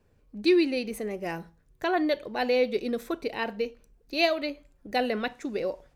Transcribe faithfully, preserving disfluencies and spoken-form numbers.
diwi leydi Sénégal kala neɗɗo ɓaleejo ina foti arde ƴeewde galle maccuɓe o